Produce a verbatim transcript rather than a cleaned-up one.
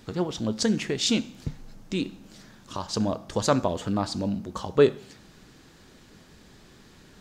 可调补成的正确性。D， 好，什么妥善保存啦、啊，什么母拷贝。